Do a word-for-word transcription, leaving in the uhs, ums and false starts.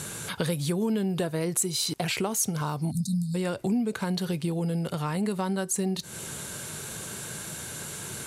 Regionen der Welt sich erschlossen haben und in neue, unbekannte Regionen reingewandert sind.